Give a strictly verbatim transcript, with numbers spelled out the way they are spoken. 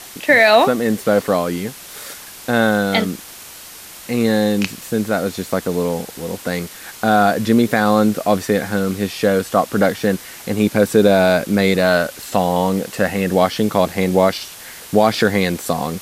True. Some inspo for all you. Um, and, and since that was just like a little little thing, uh, Jimmy Fallon's obviously at home. His show stopped production, and he posted a made a song to hand washing called "Hand Wash Wash Your Hands" song.